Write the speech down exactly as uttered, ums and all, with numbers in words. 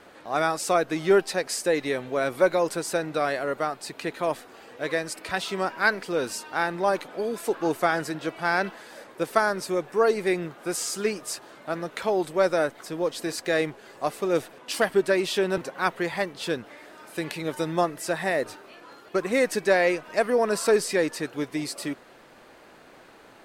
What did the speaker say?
I'm outside the Urtex Stadium where Vegalta Sendai are about to kick off against Kashima Antlers. And like all football fans in Japan, the fans who are braving the sleet and the cold weather to watch this game are full of trepidation and apprehension, thinking of the months ahead. But here today, everyone associated with these two